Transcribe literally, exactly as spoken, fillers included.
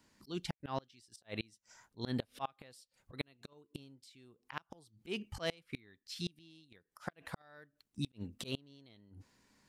Glue Technology Society's Linda Faucus. We're going to go into Apple's big play for your T V, your credit card, even gaming and